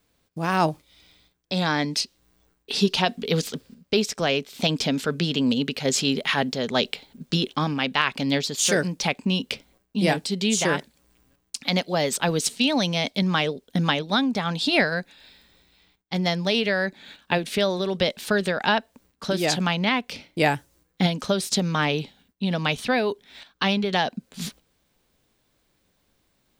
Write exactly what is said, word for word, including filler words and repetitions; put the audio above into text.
Wow. And he kept, it was basically, I thanked him for beating me because he had to like beat on my back. And there's a certain sure. technique, you yeah, know, to do sure. that. And it was, I was feeling it in my, in my lung down here. And then later I would feel a little bit further up, close yeah. to my neck. Yeah. And close to my, you know, my throat. I ended up